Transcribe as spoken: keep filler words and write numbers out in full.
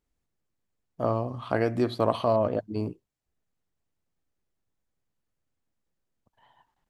اه الحاجات دي بصراحة يعني.